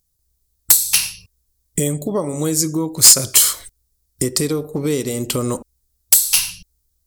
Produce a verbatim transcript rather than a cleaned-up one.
Enkuba mu mwezi gw'okusatu etera okubeera entono.